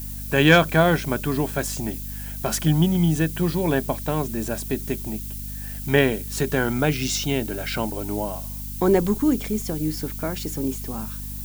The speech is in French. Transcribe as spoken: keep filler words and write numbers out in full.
D'ailleurs, Cage m'a toujours fasciné, parce qu'il minimisait toujours l'importance des aspects techniques. Mais c'était un magicien de la chambre noire. On a beaucoup écrit sur Yusuf Karsh et son histoire.